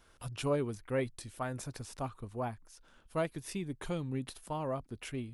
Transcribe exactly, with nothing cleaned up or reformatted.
Our joy was great to find such a stock of wax, for I could see the comb reached far up the tree,